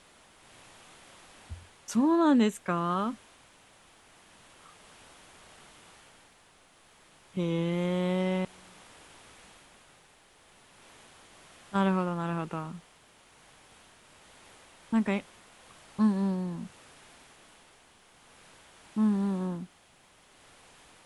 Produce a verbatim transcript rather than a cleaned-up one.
そうなんですか？へえ。なるほど、なるほど。なんか、えうんうんうん。うんうんうん。